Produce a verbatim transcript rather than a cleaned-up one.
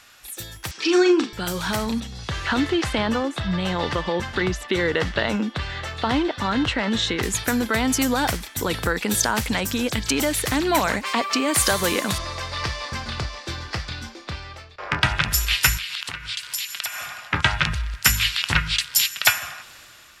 Feeling boho? Comfy sandals nail the whole free-spirited thing. Find on-trend shoes from the brands you love, like Birkenstock, Nike, Adidas, and more at D S W.